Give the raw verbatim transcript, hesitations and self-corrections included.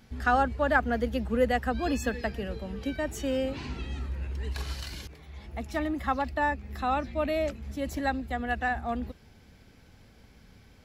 খাওয়ার পরে আপনাদেরকে ঘুরে দেখাবো রিসোর্টটা কিরকম। ঠিক আছে, অ্যাকচুয়ালি আমি খাবারটা খাওয়ার পরে চেয়েছিলাম ক্যামেরাটা অন